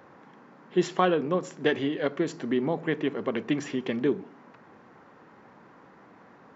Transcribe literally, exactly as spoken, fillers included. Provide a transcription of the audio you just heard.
His father notes that he appears to be more creative about the things he can do.